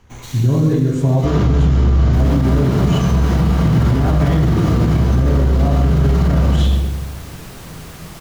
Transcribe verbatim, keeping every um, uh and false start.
You know that your father is having yours. You're not angry.